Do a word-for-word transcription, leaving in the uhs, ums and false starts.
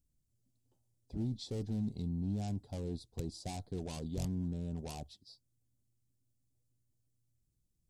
Three children in neon colors play soccer while young man watches.